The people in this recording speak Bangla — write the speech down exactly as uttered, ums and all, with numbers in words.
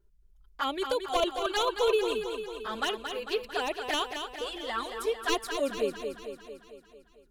আমি তো কল্পনাও করিনি আমার ক্রেডিট কার্ডটা এই লাউঞ্জে কাজ করবে।